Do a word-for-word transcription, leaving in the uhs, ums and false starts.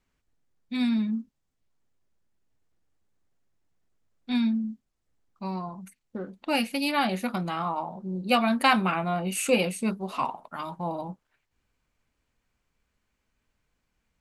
嗯嗯。哦，是，对，飞机上也是很难熬，你要不然干嘛呢？睡也睡不好，然后